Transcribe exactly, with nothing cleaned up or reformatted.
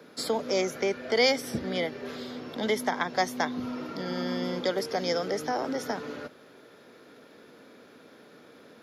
Eso es de tres. Miren. ¿Dónde está? Acá está. Mm, yo lo escaneé. ¿Dónde está? ¿Dónde está?